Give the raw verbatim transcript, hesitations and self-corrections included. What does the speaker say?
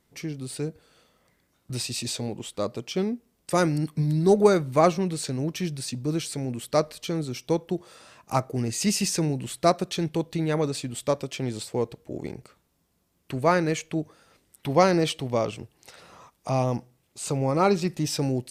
учиш да, се, да си си самодостатъчен. Това е много е важно да се научиш да си бъдеш самодостатъчен, защото ако не си си самодостатъчен, то ти няма да си достатъчен и за своята половинка. Това е нещо, това е нещо важно. А, самоанализите и само,